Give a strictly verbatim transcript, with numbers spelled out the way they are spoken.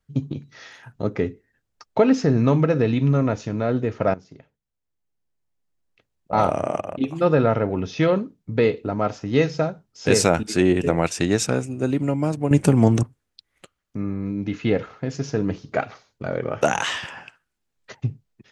Ok. ¿Cuál es el nombre del himno nacional de Francia? A. Ah, Himno de la Revolución. B. La Marsellesa. C. esa, sí, la Liberté. Marsellesa es el himno más bonito del mundo. Mm, difiero. Ese es el mexicano, la verdad. Ah,